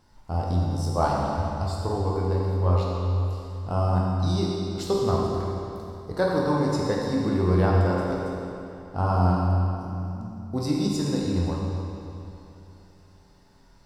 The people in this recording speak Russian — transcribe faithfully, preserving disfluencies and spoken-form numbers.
и звание астролога для них важно, и что-то научное. И как вы думаете, какие были варианты ответа? Удивительно или может?